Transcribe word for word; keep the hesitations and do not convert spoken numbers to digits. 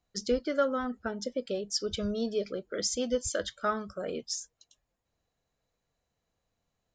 was due to the long pontificates which immediately preceded such conclaves.